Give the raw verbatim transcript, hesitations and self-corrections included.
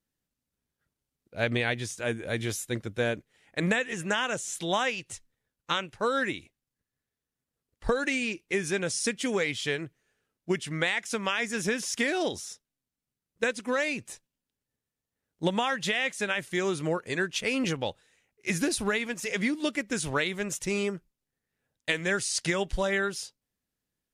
I mean, I just, I, I just think that that, and that is not a slight on Purdy. Purdy is in a situation which maximizes his skills. That's great. Lamar Jackson, I feel, is more interchangeable. Is this Ravens? If you look at this Ravens team and their skill players,